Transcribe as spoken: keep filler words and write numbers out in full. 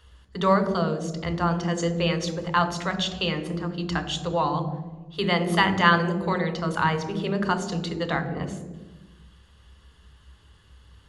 The door closed, and Dantes advanced with outstretched hands until he touched the wall. He then sat down in the corner until his eyes became accustomed to the darkness.